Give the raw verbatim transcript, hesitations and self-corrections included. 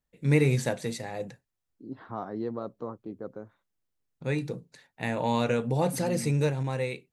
मेरे हिसाब से शायद। हाँ, ये बात तो हकीकत है। वही तो। ए, और बहुत सारे हम्म। सिंगर हमारे